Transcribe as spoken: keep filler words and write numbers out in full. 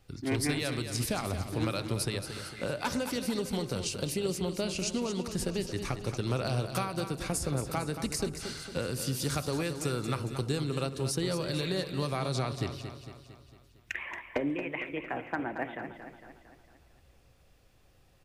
التونسيه بالدفاع على حقوق المراه التونسيه. احنا في ألفين وثمانطاش ألفين وثمانطاش شنو المكتسبات اللي تحققت للمراه؟ القاعده تتحسن، القاعده تكسب في في خطوات نحو قدام للمراه التونسيه، والا لا الوضع رجع للتالي؟ اللي الحقيقه فما برشا